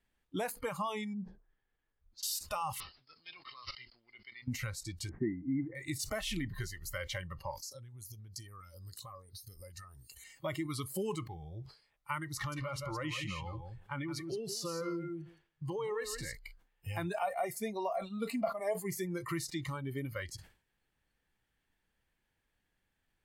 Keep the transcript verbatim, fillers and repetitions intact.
left behind stuff that middle-class people would have been interested to see, especially because it was their chamber pots and it was the Madeira and the claret that they drank. Like, it was affordable and it was kind, of, kind aspirational, of aspirational and it was, and it was also, also voyeuristic. Yeah. And I, I think, looking back on everything that Christie kind of innovated,